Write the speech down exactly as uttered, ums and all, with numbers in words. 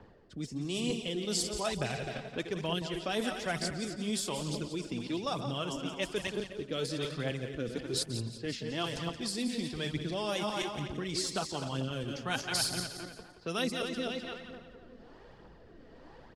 with near-endless playback that combines your favourite tracks with new songs that we think you'll love. Notice the effort that goes into creating a perfect listening session. Now, this is interesting to me because I am pretty stuck on my own tracks. So they...